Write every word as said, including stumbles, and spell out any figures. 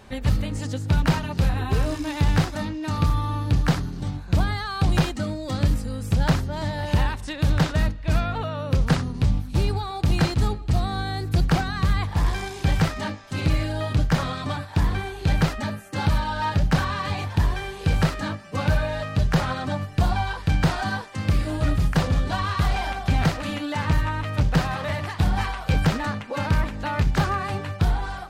The things just come out of we'll never know. Why are we the ones who suffer? Have to let go. He won't be the one to cry. Let's not kill the karma. Let's not start a fight. It's not worth the drama for a beautiful life. Can't we laugh about it? It's not worth our time.